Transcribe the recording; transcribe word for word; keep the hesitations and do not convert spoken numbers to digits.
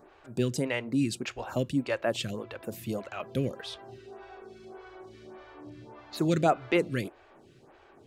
built-in N Ds, which will help you get that shallow depth of field outdoors. So what about bitrate?